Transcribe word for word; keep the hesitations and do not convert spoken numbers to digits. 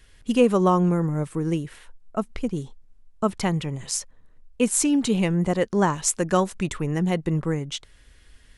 He gave a long murmur of relief, of pity, of tenderness. It seemed to him that at last the gulf between them had been bridged.